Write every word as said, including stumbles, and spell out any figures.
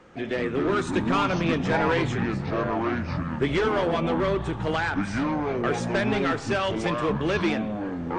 Today, the worst economy in generations, the euro on the road to collapse, are spending ourselves into oblivion.